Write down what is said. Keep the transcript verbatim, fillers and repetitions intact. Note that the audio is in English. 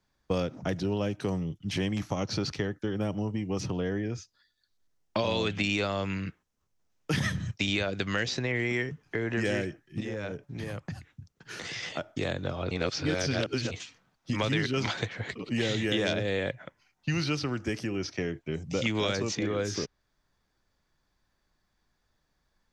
but I do like um Jamie Foxx's character in that movie was hilarious. Oh, um, the um the uh the mercenary or whatever. Yeah, yeah, yeah. I, yeah, no, you know, so that, that, just, he, mother, he just, mother. Yeah, yeah, yeah, yeah, yeah, yeah. He was just a ridiculous character. That, he was, he was. So.